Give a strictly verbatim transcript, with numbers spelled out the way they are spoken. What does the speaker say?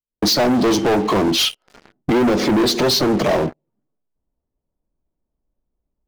Amb dos balcons i una finestra central.